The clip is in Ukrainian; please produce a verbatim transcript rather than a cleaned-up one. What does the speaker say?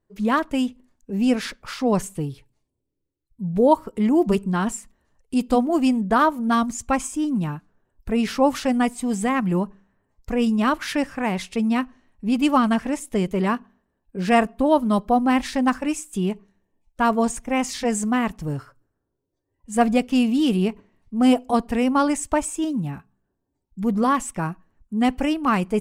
п'ятий, вірш шостий. Бог любить нас, і тому Він дав нам спасіння, прийшовши на цю землю, прийнявши хрещення від Івана Хрестителя, жертовно померши на хресті та воскресши з мертвих. Завдяки вірі ми отримали спасіння. Будь ласка, не приймайте